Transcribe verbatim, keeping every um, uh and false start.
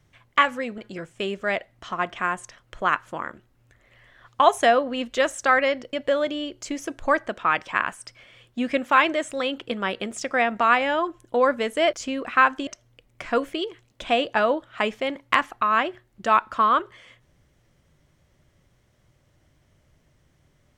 every your favorite podcast platform. Also, we've just started the ability to support the podcast. You can find this link in my Instagram bio or visit to have the Ko-fi, K O hyphen F I dot com.